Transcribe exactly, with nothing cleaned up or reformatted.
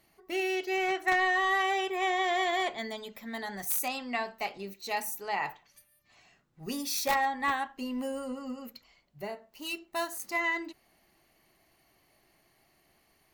be divided. And then you come in on the same note that you've just left. We shall not be moved. The people stand.